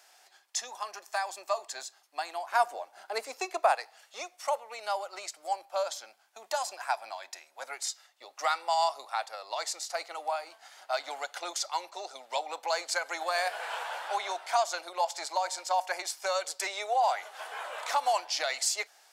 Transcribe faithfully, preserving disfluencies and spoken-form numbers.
two hundred thousand voters may not have one. And if you think about it, you probably know at least one person who doesn't have an I D, whether it's your grandma who had her license taken away, uh, your recluse uncle who rollerblades everywhere, or your cousin who lost his license after his third D U I. Come on, Jace. You